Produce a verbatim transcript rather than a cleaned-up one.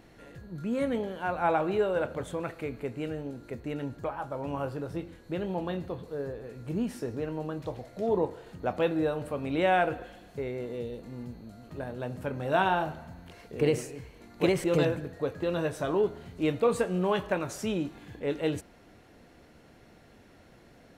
Vienen a, a la vida de las personas que, que, tienen, que tienen plata, vamos a decir así, vienen momentos eh, grises, vienen momentos oscuros, la pérdida de un familiar, eh, la, la enfermedad, ¿Crees, eh, cuestiones, ¿crees que... cuestiones de salud, y entonces no es tan así. El, el